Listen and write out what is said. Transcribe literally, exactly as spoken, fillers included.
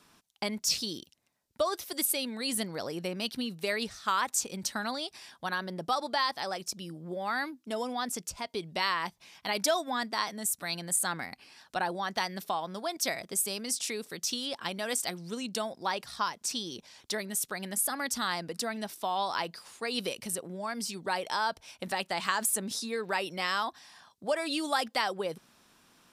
and tea. Both for the same reason, really. They make me very hot internally. When I'm in the bubble bath, I like to be warm. No one wants a tepid bath, and I don't want that in the spring and the summer. But I want that in the fall and the winter. The same is true for tea. I noticed I really don't like hot tea during the spring and the summertime, but during the fall, I crave it because it warms you right up. In fact, I have some here right now. What are you like that with?